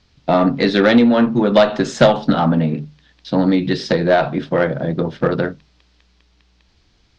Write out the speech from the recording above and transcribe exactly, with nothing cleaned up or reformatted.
Um, is there anyone who would like to self-nominate? So let me just say that before I, I go further.